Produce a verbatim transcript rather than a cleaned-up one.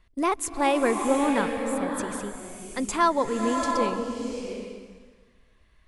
Let's play we're grown up, said Cece, and tell what we mean to do.